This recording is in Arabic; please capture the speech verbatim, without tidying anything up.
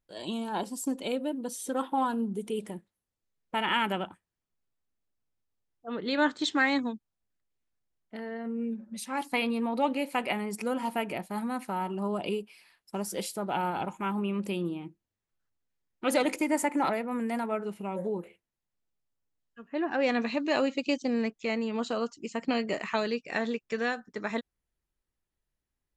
يعني على اساس نتقابل، بس راحوا عند تيتا، فانا قاعده بقى. طب ليه ما رحتيش معاهم؟ أم، مش عارفه يعني الموضوع جه فجاه، نزلوا لها فجاه فاهمه، فاللي هو ايه، خلاص قشطه بقى اروح معاهم يوم تاني يعني. عاوزه اقولك تيتا ساكنه قريبه مننا برضو في العبور. طب حلو قوي، انا بحب قوي فكره انك يعني ما شاء الله تبقي ساكنه ج- حواليك اهلك كده، بتبقى حلوه.